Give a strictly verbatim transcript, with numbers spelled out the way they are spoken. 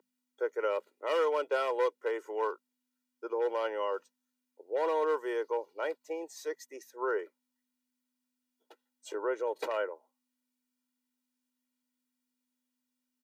pick it up. I already went down, looked, paid for it, did the whole nine yards. A one-owner vehicle, nineteen sixty-three. It's the original title.